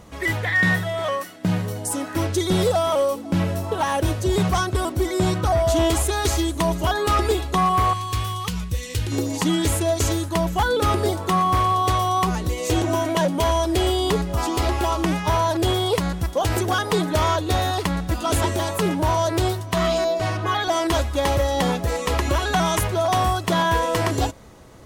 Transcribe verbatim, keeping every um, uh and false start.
Simple G O, Clarity on the beat. She say she go follow me go. She say she go follow me go. She want my money, she dey call me honey. Oh, she want me lolly because I get the money. My love no get it, my love slow down.